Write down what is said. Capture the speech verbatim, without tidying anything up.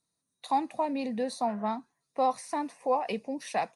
trente-trois mille deux cent vingt Port-Sainte-Foy et Ponchapt